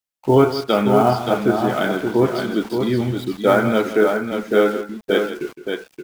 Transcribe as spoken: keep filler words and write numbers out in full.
Kurz danach hatte sie eine kurze Beziehung zu Daimler-Chef Dieter Zetsche.